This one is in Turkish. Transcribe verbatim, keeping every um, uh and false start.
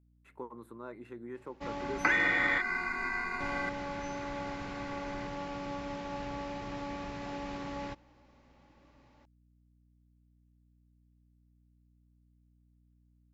İş konusuna, işe güce çok takılıyorsun.